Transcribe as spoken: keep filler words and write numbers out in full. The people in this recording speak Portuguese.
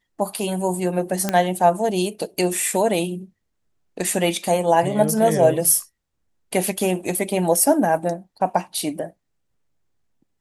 porque envolvia o meu personagem favorito, eu chorei. Eu chorei de cair lágrimas Meu dos meus Deus. olhos. Porque eu fiquei, eu fiquei emocionada com a partida.